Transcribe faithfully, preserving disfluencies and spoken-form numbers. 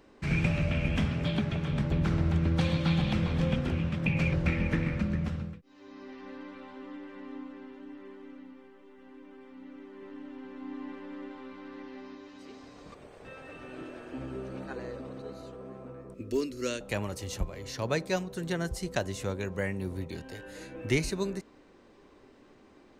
বন্ধুরা কেমন আছেন সবাই সবাইকে আমন্ত্রণ জানাচ্ছি কাজী সোহাগের ব্র্যান্ড নিউ ভিডিওতে। দেশ এবং